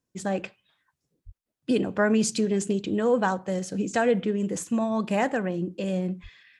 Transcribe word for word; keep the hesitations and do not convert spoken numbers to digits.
he's like, you know, Burmese students need to know about this. So he started doing this small gathering in